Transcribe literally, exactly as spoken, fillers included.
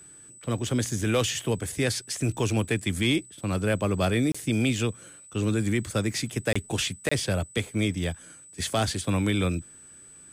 Τον ακούσαμε στις δηλώσεις του απευθείας στην Κοσμοτέ τι βι, στον Ανδρέα Παλομπαρίνη. Θυμίζω Κοσμοτέ τι βι που θα δείξει και τα είκοσι τέσσερα παιχνίδια της φάσης των ομίλων